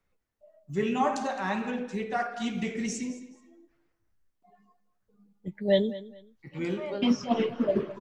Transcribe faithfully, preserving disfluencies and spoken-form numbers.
will not the angle theta keep decreasing? It will. It will. Yes, sir, it will.